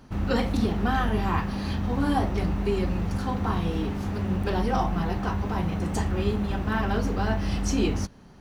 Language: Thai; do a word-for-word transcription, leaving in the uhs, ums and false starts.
ละเอียดมากเลยค่ะเพราะว่าอย่างเตรียมเข้าไปมันเวลาที่เราออกมาแล้วกลับเข้าไปเนี่ยจะจัดไว้เนียบมากแล้วรู้สึกว่าฉีด